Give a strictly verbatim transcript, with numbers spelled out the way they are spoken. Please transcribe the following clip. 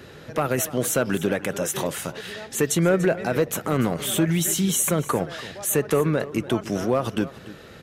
Pas responsable de la catastrophe. Cet immeuble avait un an, celui-ci cinq ans. Cet homme est au pouvoir depuis